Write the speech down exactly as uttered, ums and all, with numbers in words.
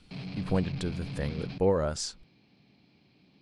He pointed to the thing that bore us.